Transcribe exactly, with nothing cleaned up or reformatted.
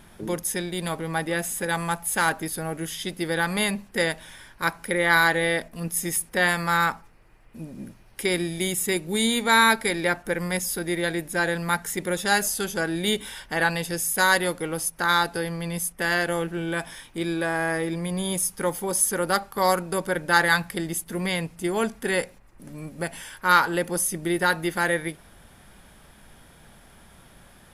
Borsellino, prima di essere ammazzati, sono riusciti veramente a creare un sistema mh, che li seguiva, che gli ha permesso di realizzare il maxi processo, cioè lì era necessario che lo Stato, il Ministero, il, il, il Ministro fossero d'accordo per dare anche gli strumenti, oltre mh, beh, alle possibilità di fare il